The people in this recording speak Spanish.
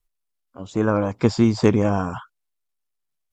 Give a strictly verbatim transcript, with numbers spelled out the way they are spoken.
No, sí, la verdad es que sí, sería,